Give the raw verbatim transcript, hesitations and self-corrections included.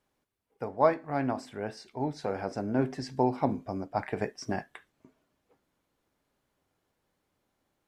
The white rhinoceros also has a noticeable hump on the back of its neck.